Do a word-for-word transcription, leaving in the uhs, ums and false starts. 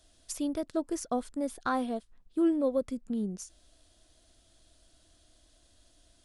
seen that look as often as I have, you'll know what it means.